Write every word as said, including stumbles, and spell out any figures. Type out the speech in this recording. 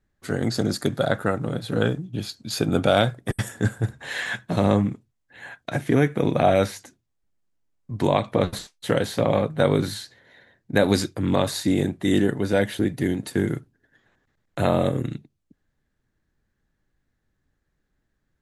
drinks and it's good background noise, right? You just sit in the back. Um, I feel like the last blockbuster I saw that was that was a must see in theater was actually Dune two. Um,